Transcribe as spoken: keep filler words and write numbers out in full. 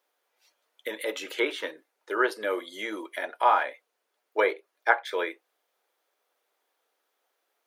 In education, there is no you and I. Wait, actually...